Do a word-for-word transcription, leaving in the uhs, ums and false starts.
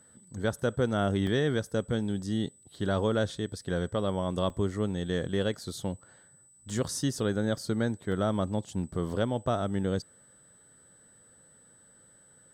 Verstappen est arrivé. Verstappen nous dit qu'il a relâché parce qu'il avait peur d'avoir un drapeau jaune et les, les règles se sont durcies sur les dernières semaines que là, maintenant, tu ne peux vraiment pas améliorer.